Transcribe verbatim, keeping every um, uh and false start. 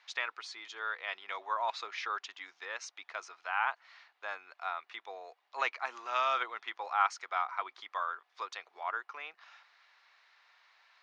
standard procedure, and, you know, we're also sure to do this because of that, then um, people, like, I love it when people ask about how we keep our float tank water clean.